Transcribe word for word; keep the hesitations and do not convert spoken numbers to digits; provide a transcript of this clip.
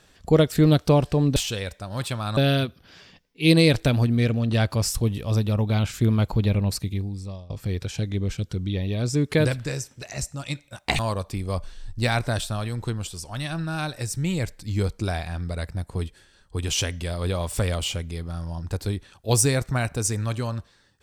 korrekt filmnek tartom, de se értem, hogyha már... De én értem, hogy miért mondják azt, hogy az egy arrogáns film, meg hogy Aronofsky kihúzza a fejét a seggéből, stb. Ilyen jelzőket. De, de, ez, de ezt na, én, narratíva gyártásnál vagyunk, hogy most az anyámnál ez miért jött le embereknek, hogy, hogy a segge, vagy a feje a seggében van. Tehát, hogy azért, mert ez egy nagyon